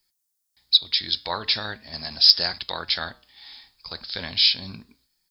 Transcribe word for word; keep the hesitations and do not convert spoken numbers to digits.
So we'll choose bar chart and then a stacked bar chart. Click Finish, and